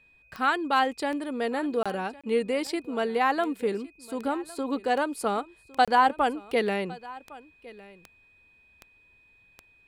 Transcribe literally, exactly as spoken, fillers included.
खान बालचन्द्र मेनन द्वारा निर्देशित मलयालम फिल्म सुगम सुघकरमसँ पदार्पण कयलनि।